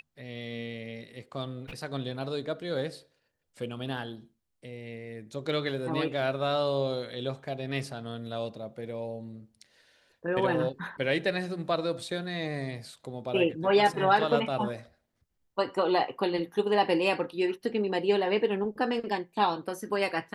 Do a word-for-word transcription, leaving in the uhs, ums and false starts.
Eh, es con, esa con Leonardo DiCaprio es fenomenal. Eh, yo creo que le Está tendrían que haber buenísimo. dado el Oscar en esa, no en la otra, pero, Pero bueno, pero, pero ahí tenés un par de opciones como para que sí, te voy a pases probar toda con la esta, tarde. con, la- con el Club de la Pelea, porque yo he visto que mi marido la ve, pero nunca me he enganchado, entonces voy a cachar